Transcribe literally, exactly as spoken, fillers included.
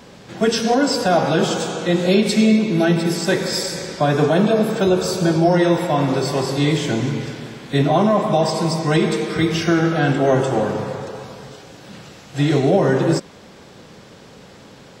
which were established in eighteen ninety-six by the Wendell Phillips Memorial Fund Association in honor of Boston's great preacher and orator. The award is